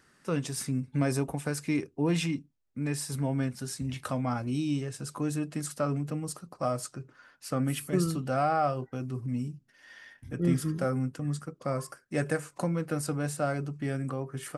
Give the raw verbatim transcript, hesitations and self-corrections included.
Bastante, assim, mas eu confesso que hoje, nesses momentos, assim, de calmaria, essas coisas, eu tenho escutado muita música clássica, somente para Sim. estudar ou para dormir, eu tenho Uhum. escutado muita música clássica. E até comentando sobre essa área do piano, igual que eu te